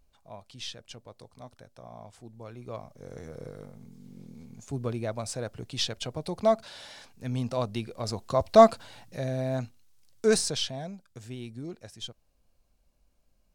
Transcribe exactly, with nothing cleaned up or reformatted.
a kisebb csapatoknak, tehát a futballliga, futballligában szereplő kisebb csapatoknak, mint addig azok kaptak. Összesen végül, ezt is a